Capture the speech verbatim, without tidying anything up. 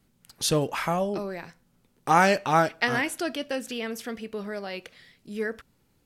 So how... Oh, yeah. I... I and I, I still get those D Ms from people who are like, you're